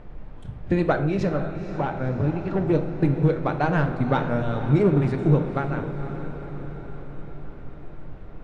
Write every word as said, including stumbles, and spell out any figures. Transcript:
Thế thì bạn nghĩ xem là bạn với những cái công việc tình nguyện bạn đã làm thì bạn nghĩ là mình sẽ phù hợp với bạn nào?